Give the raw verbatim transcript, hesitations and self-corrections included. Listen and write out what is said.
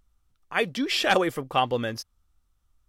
I do shy away from compliments.